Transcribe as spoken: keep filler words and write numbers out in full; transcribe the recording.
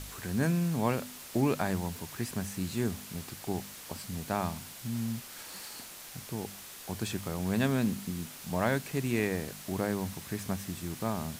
부르는 월, All I Want for Christmas is You 네, 듣고 왔습니다. 음, 또 어떠실까요? 왜냐면 이 머라이어 캐리의 All I Want for Christmas is You가